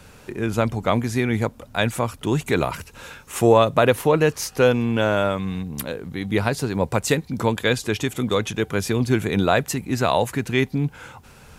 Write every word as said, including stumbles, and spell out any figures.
sein Programm gesehen und ich habe einfach durchgelacht. Vor, bei der vorletzten, ähm, wie, wie heißt das immer, Patientenkongress der Stiftung Deutsche Depressionshilfe in Leipzig ist er aufgetreten.